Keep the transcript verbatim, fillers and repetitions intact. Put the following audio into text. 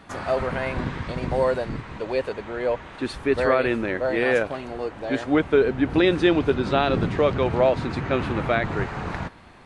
overhang any more than the width of the grill. Just fits very, right in there. Very yeah. nice, clean look there. Just with the, it blends in with the design of the truck overall since it comes from the factory.